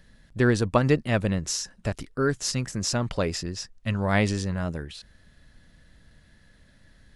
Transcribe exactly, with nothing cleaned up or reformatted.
There is abundant evidence that the Earth sinks in some places and rises in others.